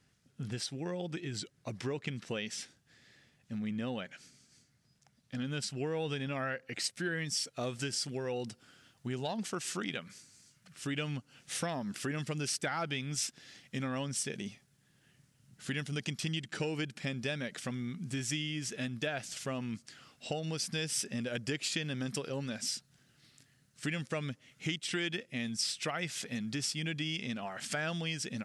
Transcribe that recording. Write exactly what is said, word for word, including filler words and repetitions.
This world is a broken place, and we know it. And in this world and in our experience of this world, we long for freedom. Freedom from, freedom from the stabbings in our own city. Freedom from the continued COVID pandemic, from disease and death, from homelessness and addiction and mental illness. Freedom from hatred and strife and disunity in our families, in